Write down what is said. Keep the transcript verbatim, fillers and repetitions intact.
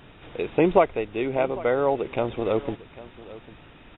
It seems like they do have a barrel that comes with open.